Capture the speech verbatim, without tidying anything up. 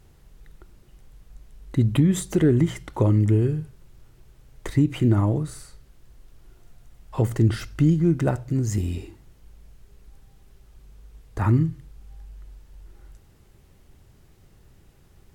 Die düstere Lichtgondel trieb hinaus auf den spiegelglatten See. Dann